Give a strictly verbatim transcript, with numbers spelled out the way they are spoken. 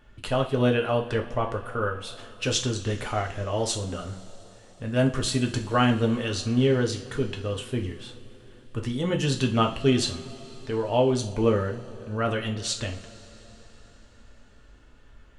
He calculated out their proper curves, just as Descartes had also done, and then proceeded to grind them as near as he could to those figures. But the images did not please him. They were always blurred and rather indistinct.